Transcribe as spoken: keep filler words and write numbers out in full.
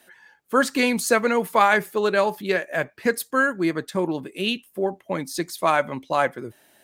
First game, seven oh five, Philadelphia at Pittsburgh. We have a total of eight, four point six five implied for the